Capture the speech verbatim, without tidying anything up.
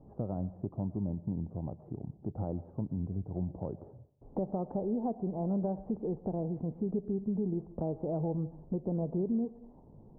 Vereins für Konsumenteninformation, geteilt von Ingrid Rumpold. Der V K I hat in einundachtzig österreichischen Skigebieten die Liftpreise erhoben, mit dem Ergebnis,